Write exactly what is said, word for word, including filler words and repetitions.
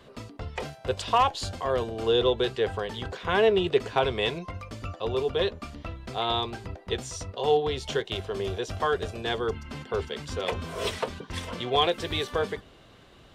The tops are a little bit different. You kind of need to cut them in a little bit. Um, it's always tricky for me. This part is never perfect, so you want it to be as perfect